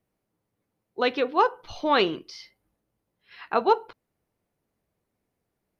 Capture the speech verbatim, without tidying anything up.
Like, at what point, at what